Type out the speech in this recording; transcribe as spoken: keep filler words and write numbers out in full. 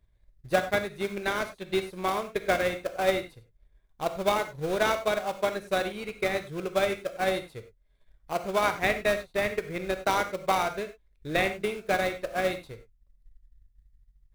जखन gymnast dismount करैत अछि अथवा घोड़ा पर अपन शरीर के झुलबैत अछि अथवा हैंडस्टैंड भिन्नताक बाद लैंडिंग करैत अछि।